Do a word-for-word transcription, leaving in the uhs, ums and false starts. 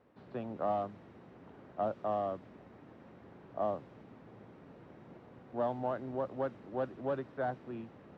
thing, uh, uh, uh, uh, well, Martin, what, what, what, what exactly